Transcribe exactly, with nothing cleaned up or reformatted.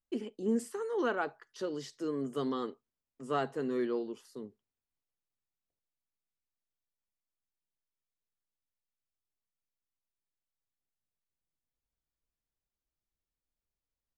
insan olarak çalıştığın zaman zaten öyle olursun.